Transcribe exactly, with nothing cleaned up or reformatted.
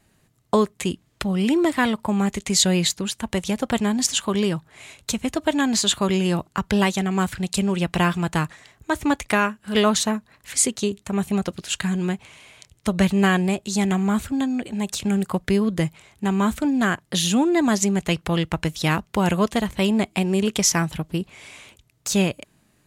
ότι πολύ μεγάλο κομμάτι της ζωής τους τα παιδιά το περνάνε στο σχολείο. Και δεν το περνάνε στο σχολείο απλά για να μάθουν καινούρια πράγματα, μαθηματικά, γλώσσα, φυσική, τα μαθήματα που τους κάνουμε. Το περνάνε για να μάθουν να, να κοινωνικοποιούνται, να μάθουν να ζουν μαζί με τα υπόλοιπα παιδιά που αργότερα θα είναι ενήλικες άνθρωποι και